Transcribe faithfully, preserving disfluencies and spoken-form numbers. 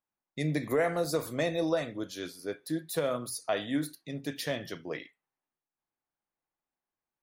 In the grammars of many languages the two terms are used interchangeably.